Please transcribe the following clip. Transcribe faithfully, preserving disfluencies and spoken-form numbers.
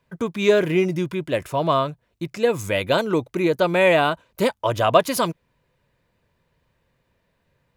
Peer to peer रीण दिवपी प्लॅटफॉर्मांक इतल्या वेगान लोकप्रियता मेळ्ळ्या तें अजापाचें सामकें.